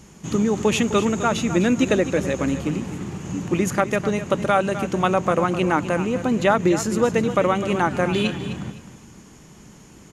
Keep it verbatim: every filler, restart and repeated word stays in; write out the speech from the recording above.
तुम्ही उपोषण करू नका अशी विनंती कलेक्टर साहेबांनी केली. पोलीस खात्यातून एक पत्र आलं की तुम्हाला परवानगी नाकारली आहे, पण ज्या बेसिसवर त्यांनी परवानगी नाकारली